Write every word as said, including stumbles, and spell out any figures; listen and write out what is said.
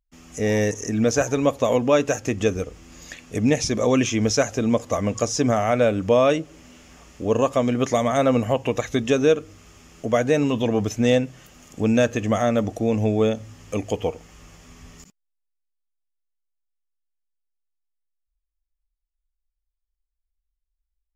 مساحة المقطع والباي تحت الجذر. بنحسب أول شيء مساحة المقطع بنقسمها على الباي، والرقم اللي بيطلع معانا بنحطه تحت الجذر، وبعدين بنضربه باثنين، والناتج معانا بكون هو القطر.